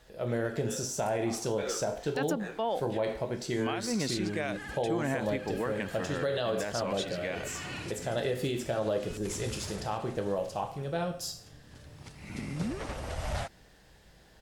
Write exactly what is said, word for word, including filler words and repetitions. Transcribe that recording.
American society still acceptable That's a bolt. for white puppeteers My thing is to she's got pull two and a half from, like, people working for countries? her. Right now, it's kind of like a, it's, it's kind of iffy. It's kind of like it's this interesting topic that we're all talking about.